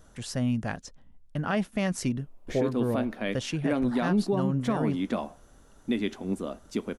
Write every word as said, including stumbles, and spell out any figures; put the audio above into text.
just saying that, and I fancied poor girl that she had perhaps known very 那些虫子就会